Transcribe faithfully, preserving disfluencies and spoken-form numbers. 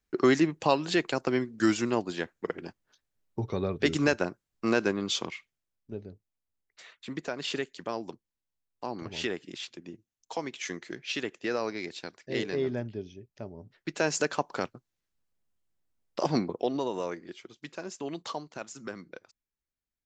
Öyle bir parlayacak ki hatta benim gözünü alacak böyle. O kadar Peki diyorsun. neden? Nedenini sor. Neden? Şimdi bir tane Shrek gibi aldım. Tamam mı? Tamam. Shrek işte diyeyim. Komik çünkü. Shrek diye dalga geçerdik. E Eğlenirdik. eğlendirici. Tamam. Bir tanesi de kapkara. Tamam mı? Onunla da dalga geçiyoruz. Bir tanesi de onun tam tersi bembeyaz.